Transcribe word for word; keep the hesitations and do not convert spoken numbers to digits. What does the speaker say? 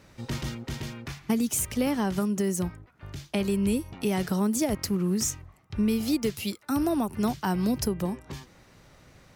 Alix Claire a vingt-deux ans. Elle est née et a grandi à Toulouse, mais vit depuis un an maintenant à Montauban,